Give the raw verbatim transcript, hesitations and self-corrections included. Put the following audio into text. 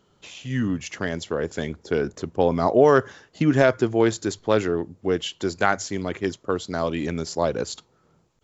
huge transfer, I think, to to pull him out, or he would have to voice displeasure, which does not seem like his personality in the slightest.